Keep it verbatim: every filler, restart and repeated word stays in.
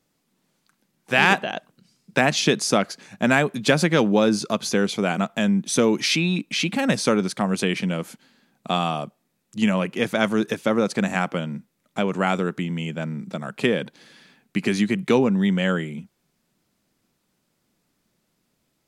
That that. That shit sucks. And I Jessica was upstairs for that. And, and so she she kind of started this conversation of, uh, you know, like if ever if ever that's going to happen, I would rather it be me than than our kid, because you could go and remarry